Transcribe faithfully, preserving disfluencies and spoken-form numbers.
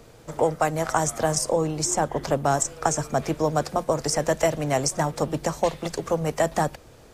კომპანია ყაზტრანსოილის საკუთრებაა. ყაზახმა დიპლომატმა პორტისა და ტერმინალის ნავთობით და ხორბლით უფრო მეტად დატოვა.